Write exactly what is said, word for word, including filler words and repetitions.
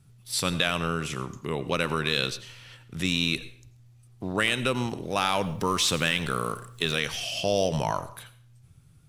sundowners or, or whatever it is, the random loud bursts of anger is a hallmark